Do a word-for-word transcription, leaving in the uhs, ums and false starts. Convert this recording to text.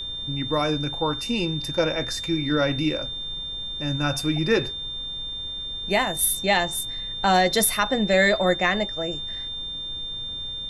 and you brought in the core team to kind of execute your idea. And that's what you did. Yes, yes. Uh, it just happened very organically.